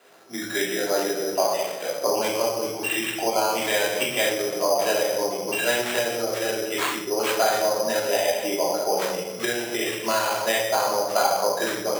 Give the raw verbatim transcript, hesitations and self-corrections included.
működjön a jövőben. Amikor amivel kikerül az elektronikus rendszerből, az előkészítő osztályban nem lehet hivatkozni. Döntést már megtámadták a közgazdasági